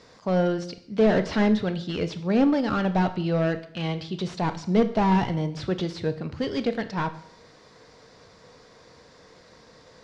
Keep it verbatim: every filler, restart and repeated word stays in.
closed. There are times when he is rambling on about Bjork and he just stops mid that and then switches to a completely different topic.